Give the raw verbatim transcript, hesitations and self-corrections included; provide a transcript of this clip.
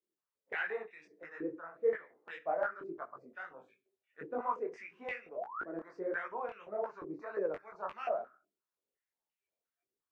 cadetes en el extranjero, preparándose y capacitándose. Estamos exigiendo para que se gradúen los nuevos oficiales de la Fuerza Armada.